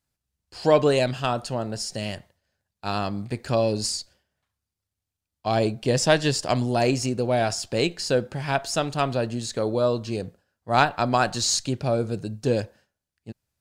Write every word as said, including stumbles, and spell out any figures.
probably am hard to understand um, because I guess I just, I'm lazy the way I speak. So perhaps sometimes I just go, well, Jim, right? I might just skip over the duh.